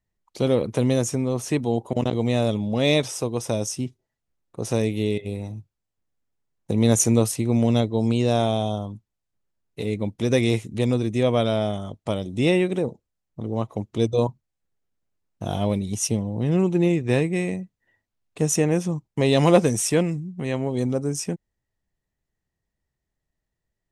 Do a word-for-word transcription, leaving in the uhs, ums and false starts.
Claro, termina siendo, sí, pues como una comida de almuerzo, cosas así. Cosa de que termina siendo así como una comida eh, completa que es bien nutritiva para, para el día, yo creo. Algo más completo. Ah, buenísimo. Yo no tenía idea de que, que hacían eso. Me llamó la atención, me llamó bien la atención.